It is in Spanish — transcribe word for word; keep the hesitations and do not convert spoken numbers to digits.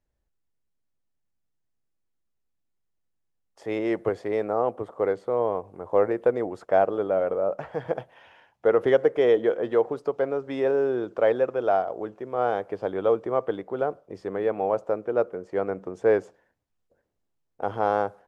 Sí, pues sí, no, pues por eso mejor ahorita ni buscarle, la verdad. Pero fíjate que yo, yo justo apenas vi el tráiler de la última, que salió la última película y sí me llamó bastante la atención, entonces, ajá.